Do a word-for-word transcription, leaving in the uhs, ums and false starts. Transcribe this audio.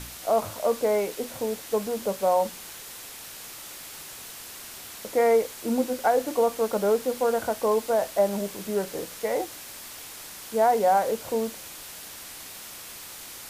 Ach, oké, okay, is goed. Dat doe ik toch wel. Oké, okay, u moet dus uitzoeken wat voor cadeautje je voor haar gaat kopen en hoeveel duur het is, oké? Okay? Ja, ja, is goed.